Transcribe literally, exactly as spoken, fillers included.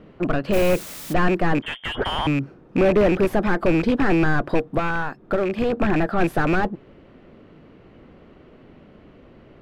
ประเทศด้านการเมื่อเดือนพฤษภาคมที่ผ่านมาพบว่ากรุงเทพมหานครสามารถ